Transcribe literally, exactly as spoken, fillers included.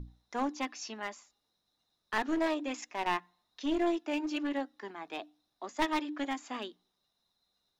到着します。危ないですから、黄色い点字ブロックまでお下がりください。